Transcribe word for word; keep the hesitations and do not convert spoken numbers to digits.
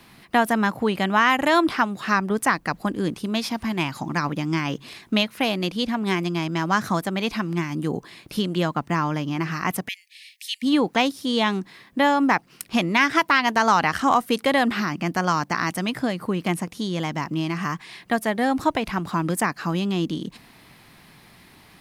เราจะมาคุยกันว่าเริ่มทำความรู้จักกับคนอื่นที่ไม่ใช่แผนกของเรายังไง make friend ในที่ทำงานยังไงแม้ว่าเขาจะไม่ได้ทำงานอยู่ทีมเดียวกับเราอะไรเงี้ยนะคะอาจจะเป็นทีมที่อยู่ใกล้เคียงเริ่มแบบเห็นหน้าค่าตากันตลอดอะเข้าออฟฟิศก็เดินผ่านกันตลอดแต่อาจจะไม่เคยคุยกันสักทีอะไรแบบนี้นะคะเราจะเริ่มเข้าไปทำความรู้จักเขายังไงดี